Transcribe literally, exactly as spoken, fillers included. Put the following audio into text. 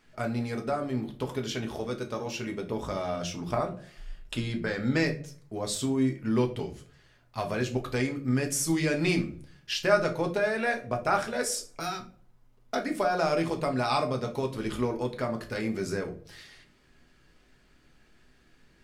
אני נרדם תוך כדי שאני חובט את הראש שלי בתוך השולחן, כי באמת הוא עשוי לא טוב. אבל יש בו קטעים מצוינים. שתי הדקות האלה, בתכלס, עדיף היה להאריך אותם לארבע דקות ולכלול עוד כמה קטעים וזהו.